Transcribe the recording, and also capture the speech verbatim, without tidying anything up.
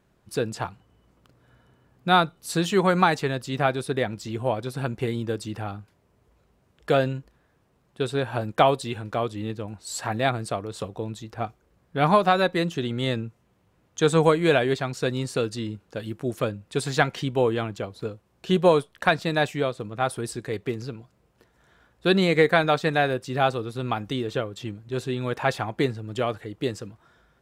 正常。那持续会卖钱的吉他就是两极化，就是很便宜的吉他，跟就是很高级、很高级那种产量很少的手工吉他。然后它在编曲里面就是会越来越像声音设计的一部分，就是像 keyboard 一样的角色。keyboard 看现在需要什么，它随时可以变什么。所以你也可以看到现在的吉他手就是满地的校友器们，就是因为他想要变什么就要可以变什么。